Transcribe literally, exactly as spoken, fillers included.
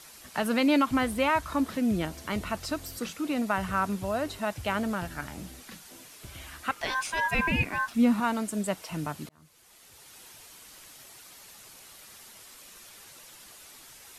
Also wenn ihr nochmal sehr komprimiert ein paar Tipps zur Studienwahl haben wollt, hört gerne mal rein. Habt einen schönen Tag. Wir hören uns im September wieder.